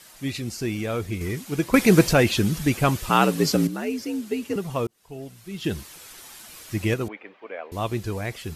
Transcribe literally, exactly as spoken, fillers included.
Vision C E O here with a quick invitation to become part of this amazing beacon of hope called Vision. Together we can put our love into action